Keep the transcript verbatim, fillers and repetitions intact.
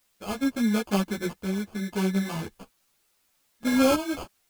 Other than look like it is dancing golden light. The walls